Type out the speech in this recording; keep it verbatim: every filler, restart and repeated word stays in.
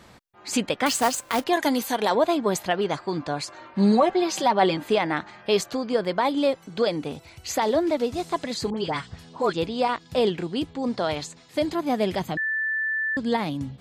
Si te casas, hay que organizar la boda y vuestra vida juntos. Muebles La Valenciana, estudio de baile Duende, salón de belleza Presumida, joyería elrubí punto es, centro de adelgazamiento Line.